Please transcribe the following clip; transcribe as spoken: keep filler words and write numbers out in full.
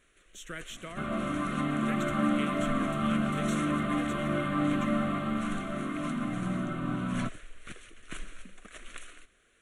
Stretch start. Next to engage in your time. Takes significant time.